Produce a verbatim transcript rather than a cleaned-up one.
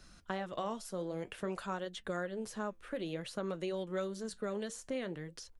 I have also learnt from cottage gardens how pretty are some of the old roses grown as standards.